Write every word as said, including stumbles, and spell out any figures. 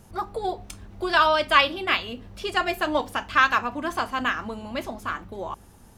แล้วกูกูจะเอาใจที่ไหนที่จะไปสงบศรัทธากับพระพุทธศาสนามึงมึงไม่สงสารกู